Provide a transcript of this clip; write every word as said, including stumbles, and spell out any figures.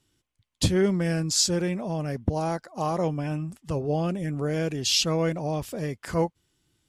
Two men sitting on a black ottoman. The one in red is showing off a Coke